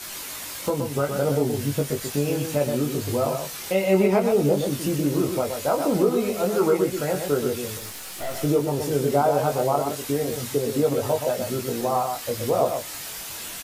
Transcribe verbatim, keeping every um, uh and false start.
from Brent Venables' defensive scheme, Ted Ruth as well. And, and we haven't even mentioned T B Ruth. Like, that was a really underrated transfer addition to the Oklahoma City. The guy that has a lot of experience is going to be able to help that group a lot as well.